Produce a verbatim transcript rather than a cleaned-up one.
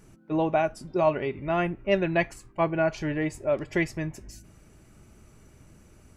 Below that, one dollar eighty-nine, and their next Fibonacci retrace, uh, retracement